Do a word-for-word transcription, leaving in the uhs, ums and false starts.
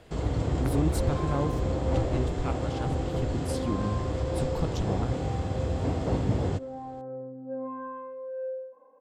Sulzbachlauf hält partnerschaftliche Beziehungen zu Kottau.